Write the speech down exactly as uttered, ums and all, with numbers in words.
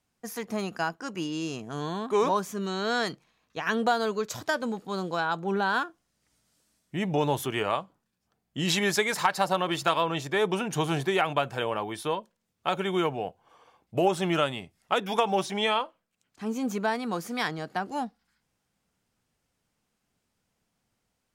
했을 테니까 급이. 어? 급? 머슴은 양반 얼굴 쳐다도 못 보는 거야. 몰라? 이 뭔 헛소리야? 이십일 세기 사 차 산업이 다가오는 시대에 무슨 조선시대 양반 타령을 하고 있어? 아 그리고 여보, 머슴이라니. 아니 누가 머슴이야? 당신 집안이 머슴이 아니었다고?